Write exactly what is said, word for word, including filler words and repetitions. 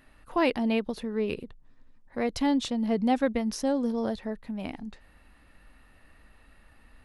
quite unable to read. Her attention had never been so little at her command.